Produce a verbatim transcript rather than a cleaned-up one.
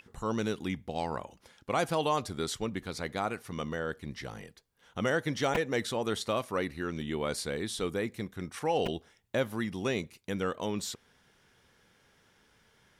permanently borrow. But I've held on to this one because I got it from American Giant. American Giant makes all their stuff right here in the U S A, so they can control every link in their own.